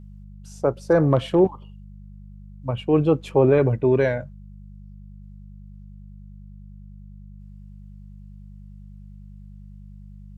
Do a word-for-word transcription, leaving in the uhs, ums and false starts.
सबसे मशहूर मशहूर जो छोले भटूरे हैं।